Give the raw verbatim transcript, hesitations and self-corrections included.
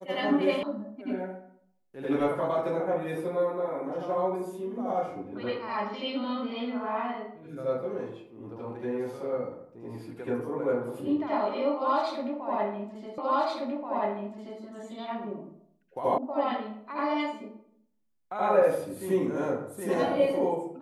Ele vai ficar batendo a cabeça na, na, na jaula em cima e embaixo. Coitado, tem o nome dele lá. Exatamente. Então tem, essa, tem esse pequeno problema. Assim. Então, eu gosto do Colin. Você gosta do Colin? Não sei se você já viu. Qual? O Colin. Alessi. Alessi, sim, né? Sim, é fofo.